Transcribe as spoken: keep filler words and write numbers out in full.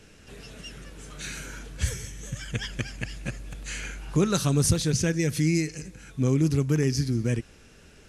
كل خمستاشر ثانية في مولود ربنا يزيد ويبارك.